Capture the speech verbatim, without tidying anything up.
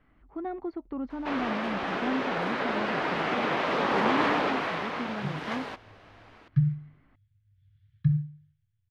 호남고속도로 천안 방면 대전에서 어느 차량이 있었고